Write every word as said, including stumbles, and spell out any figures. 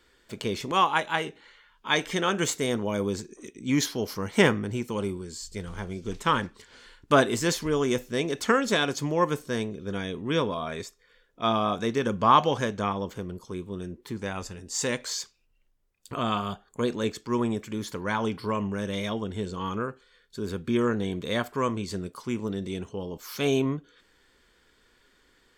Well, I, I I can understand why it was useful for him, and he thought he was, you know, having a good time. But is this really a thing? It turns out it's more of a thing than I realized. Uh, they did a bobblehead doll of him in Cleveland in two thousand six. Uh, Great Lakes Brewing introduced a Rally Drum Red Ale in his honor. So there's a beer named after him. He's in the Cleveland Indian Hall of Fame.